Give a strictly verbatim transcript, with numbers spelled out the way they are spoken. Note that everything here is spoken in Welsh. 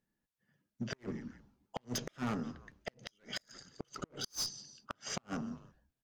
Ddim, ond pan, edrych, wrth gwrs, a phan.